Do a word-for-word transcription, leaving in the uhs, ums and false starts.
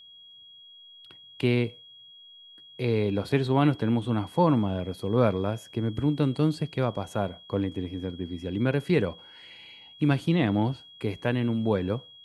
que eh, los seres humanos tenemos una forma de resolverlas, que me pregunto entonces qué va a pasar con la inteligencia artificial. Y me refiero, imaginemos que están en un vuelo